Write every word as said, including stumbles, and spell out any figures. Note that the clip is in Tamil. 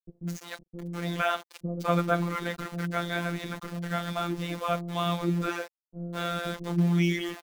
புரியுங்களா? அதுதான் குரலை குறிப்பிட்டிருக்காங்க. அது என்ன குறிப்பிட்டிருக்காங்கன்னா, ஜீவாத்மா வந்து பூமியில்